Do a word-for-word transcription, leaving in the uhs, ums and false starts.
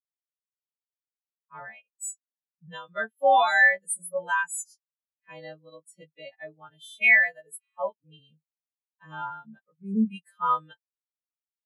All right. Number four, this is the last kind of little tidbit I want to share that has helped me um, really become